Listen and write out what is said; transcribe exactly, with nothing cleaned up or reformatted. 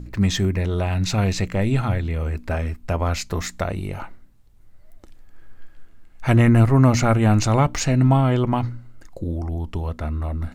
rytmisyydellään sai sekä ihailijoita että vastustajia. Hänen runosarjansa Lapsen maailma kuuluu tuotannon